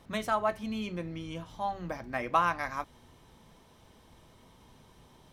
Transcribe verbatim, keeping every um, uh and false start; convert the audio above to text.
ไม่ทราบว่าที่นี่มันมีห้องแบบไหนบ้างอะครับ